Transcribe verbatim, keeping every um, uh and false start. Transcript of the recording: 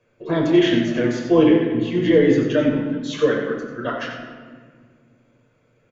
Plantations get exploited and huge areas of jungle get destroyed for its production.